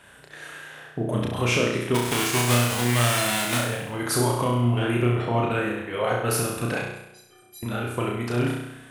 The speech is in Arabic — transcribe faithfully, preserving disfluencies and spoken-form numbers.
وكنت بخش على تيك توك وبشوف بقى ان هما لا يعني هما بيكسبوا ارقام غريبه بالحوار ده، يعني بيبقى واحد مثلا فتح مية ألف ولا مية ألف